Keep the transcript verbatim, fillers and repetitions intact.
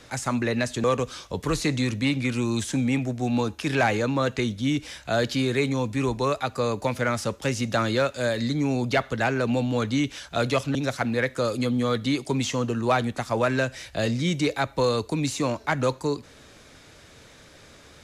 assemblée nationale procédure bi ngir summi mbubum kirlaayam tey jii ci réunion bureau ba ak conférence président ya li ñu jàpp daal moom moo di jox na li nga xam ne rek ñoom ñoo di commission de loi ñu taxawal lii di ab commission ad hoc